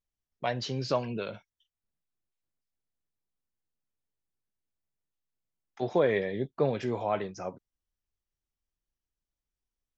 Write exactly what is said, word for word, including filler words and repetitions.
蛮轻松的。不会诶，就跟我去花莲差不多。